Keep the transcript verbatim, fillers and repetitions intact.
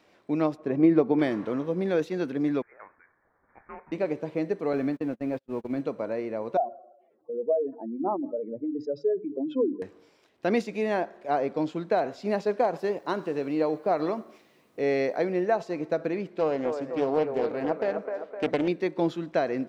unos tres mil documentos, unos dos mil novecientos, tres mil documentos. Significa que esta gente probablemente no tenga su documento para ir a votar. Con lo cual animamos para que la gente se acerque y consulte. También si quieren a, a, a consultar sin acercarse, antes de venir a buscarlo, eh, hay un enlace que está previsto en el sitio web del RENAPER que permite consultar en